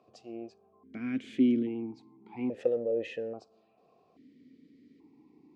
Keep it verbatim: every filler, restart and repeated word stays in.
bad feelings, painful emotions.